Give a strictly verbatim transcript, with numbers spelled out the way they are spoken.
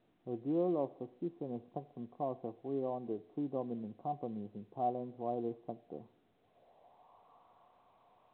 A deal of succession and spectrum costs have weighed on the predominant companies in Thailand's wireless sector.